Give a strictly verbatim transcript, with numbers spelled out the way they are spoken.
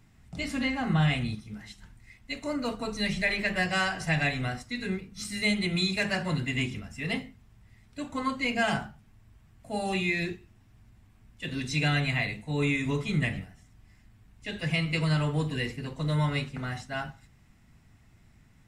で、それが前に行きました。で、今度こっちの左肩が下がります。っていうと、必然で右肩が今度出てきますよね。と、この手が、こういう、ちょっと内側に入る、こういう動きになります。ちょっとへんてこなロボットですけど、このまま行きました。